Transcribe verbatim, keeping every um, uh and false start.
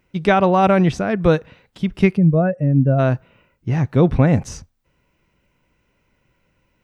you got a lot on your side, but keep kicking butt and uh, yeah, go Plants.